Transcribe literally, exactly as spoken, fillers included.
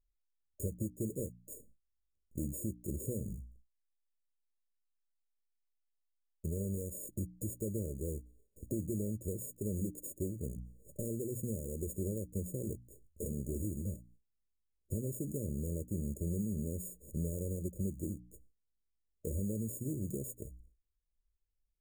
Kapitel ett. Vid Skyttersjön. Narnias yttersta dagar spydde långt väster om Lyktskogen, alldeles nära det stora vattenfallet, en gorilla. Han var så gammal att ingen kunde minnas när han hade kommit dit, och han var den slugaste.